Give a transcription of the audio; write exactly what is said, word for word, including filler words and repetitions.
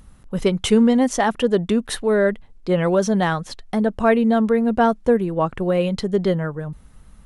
Within two minutes after the Duke's word, dinner was announced, and a party numbering about thirty walked away into the dinner room.